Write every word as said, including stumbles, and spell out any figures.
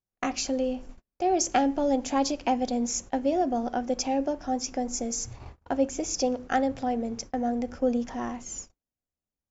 Actually, there is ample and tragic evidence available of the terrible consequences of existing unemployment among the coolie class.